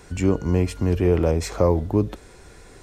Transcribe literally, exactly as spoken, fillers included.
You makes me realize how good